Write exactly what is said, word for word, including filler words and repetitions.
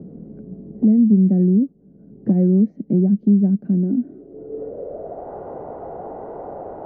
Lem Vindaloo, gyros et yakizakana.